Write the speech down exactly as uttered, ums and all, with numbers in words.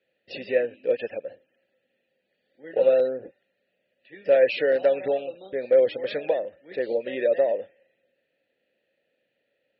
期间得知他们。我们在世人当中并没有什么声望，这个我们意料到了。